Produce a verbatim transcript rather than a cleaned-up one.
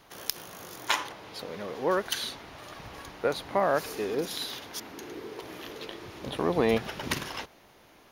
So we know it works. Best part is it's really